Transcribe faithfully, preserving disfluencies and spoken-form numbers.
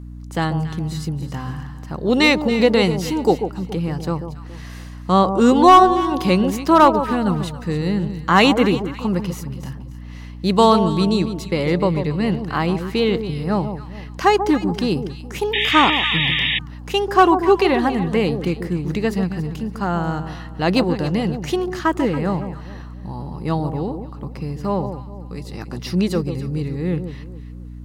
짱 김수지입니다. 자, 오늘 공개된 신곡 함께 해야죠. 어, 음원 갱스터라고 표현하고 싶은 아이들이 컴백했습니다. 이번 미니 육 집의 앨범 이름은 I Feel이에요. 타이틀곡이 퀸카입니다. 퀸카로 표기를 하는데 이게 그 우리가 생각하는 퀸카라기보다는 퀸카드예요. 어, 영어로 그렇게 해서 이제 약간 중의적인 의미를